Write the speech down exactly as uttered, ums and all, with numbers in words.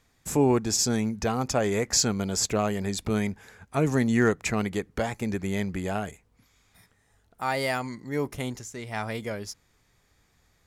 forward to seeing Dante Exum, an Australian who's been over in Europe trying to get back into the N B A. I am real keen to see how he goes.